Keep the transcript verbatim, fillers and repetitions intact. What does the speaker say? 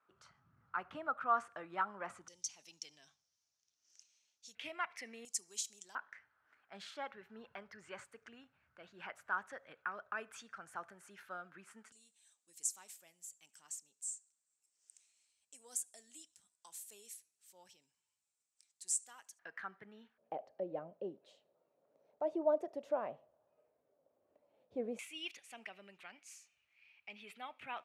I came across a young resident having dinner. He came up to me to wish me luck and shared with me enthusiastically that he had started an I T consultancy firm recently with his five friends and classmates. It was a leap of faith for him to start a company at a young age, but he wanted to try. He received some government grants, and he is now proud